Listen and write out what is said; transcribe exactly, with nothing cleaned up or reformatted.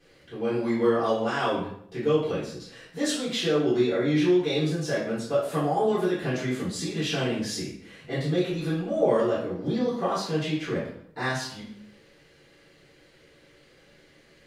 when we were allowed to go places. This week's show will be our usual games and segments, but from all over the country, from sea to shining sea. And to make it even more like a real cross-country trip, ask you...